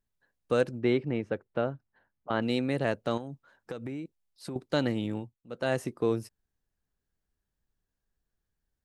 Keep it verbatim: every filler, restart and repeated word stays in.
पर देख नहीं सकता, पानी में रहता हूँ, कभी सूखता नहीं हूँ। बता ऐसी कौन सी।